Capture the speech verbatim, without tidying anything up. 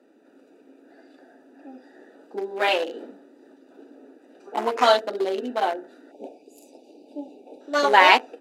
Gray. And what color is the ladybug? Black.